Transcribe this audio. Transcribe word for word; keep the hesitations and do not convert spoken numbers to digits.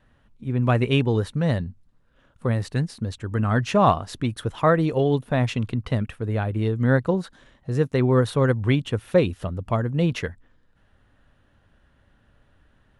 even by the ablest men. For instance, Mister Bernard Shaw speaks with hearty, old-fashioned contempt for the idea of miracles, as if they were a sort of breach of faith on the part of nature.